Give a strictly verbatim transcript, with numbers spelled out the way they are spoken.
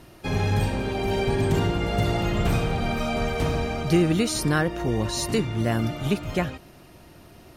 Du lyssnar på Stulen lycka.